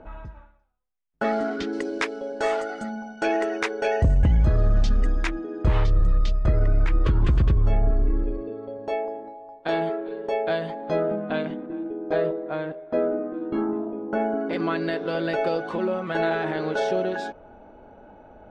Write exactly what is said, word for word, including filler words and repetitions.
My neck look like a cooler, man, I hang with shooters.